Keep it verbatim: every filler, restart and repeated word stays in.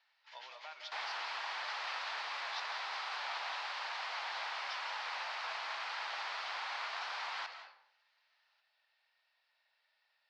ahol a város